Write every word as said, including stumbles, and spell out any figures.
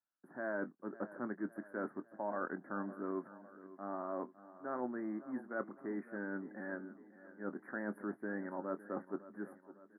had a, a ton of good success with P A R in terms of uh, not only ease of application and, you know, the transfer thing and all that stuff, but just